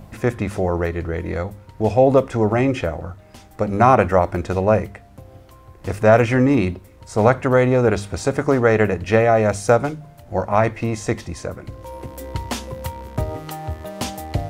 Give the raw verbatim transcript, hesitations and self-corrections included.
fifty-four rated radio will hold up to a rain shower, but not a drop into the lake. If that is your need, select a radio that is specifically rated at J I S seven or I P sixty-seven.